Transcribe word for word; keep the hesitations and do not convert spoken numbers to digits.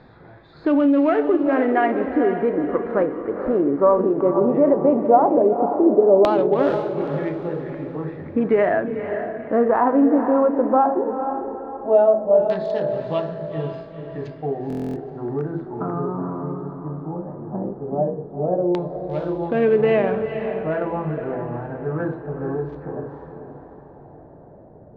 So when the work was done in ninety-two, he didn't replace the keys. All he did, he did a big job, though. You could see he did a lot of work. He did. Is that having to do with the button? Well, like I said, the button is is full. The wood is full. Oh. It's right, it's right along, right along. Right over there. Right along the drain line. There is, there is.